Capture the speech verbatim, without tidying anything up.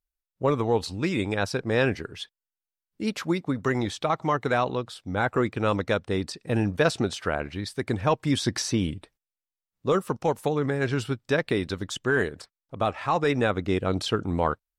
one of the world's leading asset managers. Each week, we bring you stock market outlooks, macroeconomic updates, and investment strategies that can help you succeed. Learn from portfolio managers with decades of experience about how they navigate uncertain markets.